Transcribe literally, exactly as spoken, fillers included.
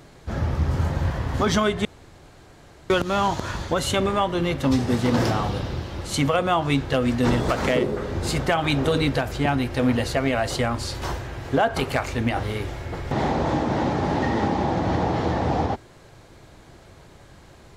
Moi j'ai envie de dire, moi si à un moment donné tu as envie de baiser Ménard, si vraiment tu as envie de donner le paquet, si tu as envie de donner ta fière et que tu as envie de la servir à la science, là tu écartes le merdier.